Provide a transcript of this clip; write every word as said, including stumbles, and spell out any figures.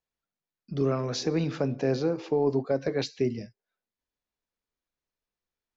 Durant la seva infantesa fou educat a Castella.